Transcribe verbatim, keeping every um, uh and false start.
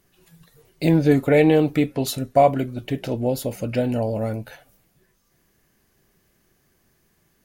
In the Ukrainian People's Republic the title was of a general rank.